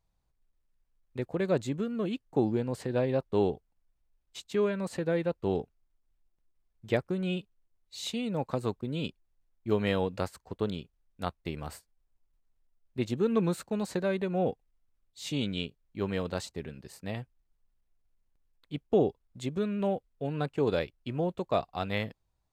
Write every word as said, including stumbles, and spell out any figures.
で、これが自分のいっこ上の世代だと、父親の世代だと、逆に C の家族に嫁を出すことになっています。で、自分の息子の世代でも C に嫁を出してるんですね。一方、自分の女兄弟、妹か姉